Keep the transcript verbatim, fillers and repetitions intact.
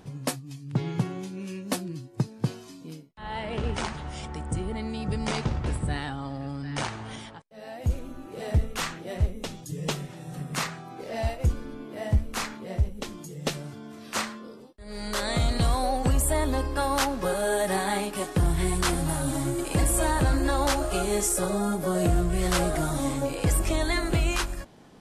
They didn't even make the sound. Yeah, yeah, yeah, yeah, yeah, yeah, yeah, yeah. And I know we said let go, but I kept on hanging on. Inside I know it's over, you're really gone. It's killing me.